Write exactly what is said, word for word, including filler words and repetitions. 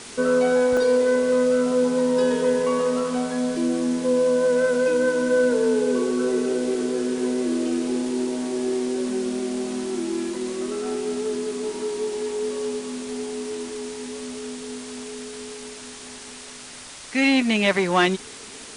Good evening, everyone.